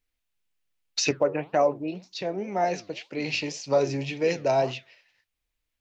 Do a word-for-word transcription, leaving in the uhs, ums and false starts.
Você pode achar alguém que te ame mais para te preencher esse vazio de verdade.